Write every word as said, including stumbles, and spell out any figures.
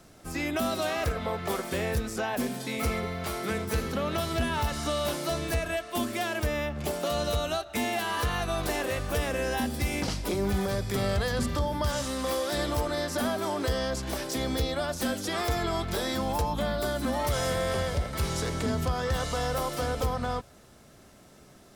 Si no duermo por pensar en ti, no encuentro unos brazos donde refugiarme. Todo lo que hago me recuerda a ti. Y me tienes tomando de lunes a lunes. Si miro hacia el cielo te dibuja la nube. Sé que fallé pero perdona.